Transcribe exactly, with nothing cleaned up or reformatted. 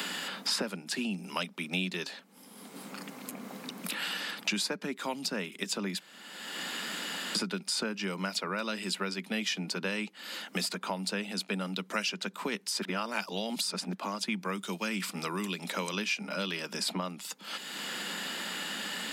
seventeen might be needed. Giuseppe Conte, Italy's President Sergio Mattarella his resignation today. Mister Conte has been under pressure to quit since the party broke away from the ruling coalition earlier this month.